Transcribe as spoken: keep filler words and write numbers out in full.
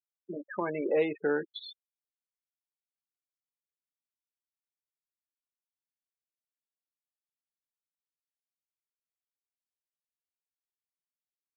and twenty-eight hertz.